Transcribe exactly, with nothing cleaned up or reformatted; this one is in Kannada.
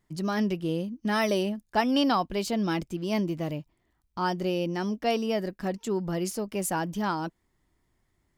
ಯಜಮಾನ್ರಿಗೆ ನಾಳೆ ಕಣ್ಣಿನ್ ಆಪ್ರೇಷನ್ ಮಾಡ್ತೀವಿ ಅಂದಿದಾರೆ, ಆದ್ರೆ ನಮ್ಕೈಲಿ ಅದ್ರ್ ಖರ್ಚು ಭರಿಸೋಕೆ ಸಾಧ್ಯ ಆಗ್.